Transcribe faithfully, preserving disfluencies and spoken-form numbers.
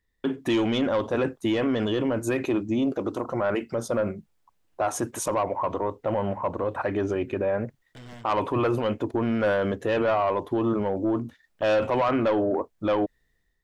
يومين او ثلاث ايام من غير ما تذاكر دي انت بتراكم عليك مثلا بتاع ست سبع محاضرات ثمان محاضرات حاجه زي كده يعني. مهم. على طول لازم أن تكون آه، متابع على طول موجود. آه، طبعا لو لو